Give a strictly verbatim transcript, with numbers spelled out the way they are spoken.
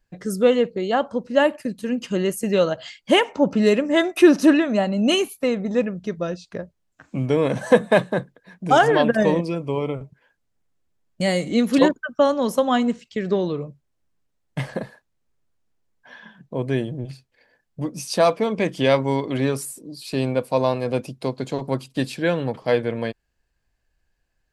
Kız böyle yapıyor. Ya popüler kültürün kölesi diyorlar. Hem popülerim hem kültürlüyüm yani. Ne isteyebilirim ki başka? Değil mi? Düz mantık Harbiden. olunca doğru. Yani influencer Çok falan olsam aynı fikirde olurum. o da iyiymiş. Bu şey yapıyor mu peki ya, bu Reels şeyinde falan ya da TikTok'ta çok vakit geçiriyor mu kaydırmayı?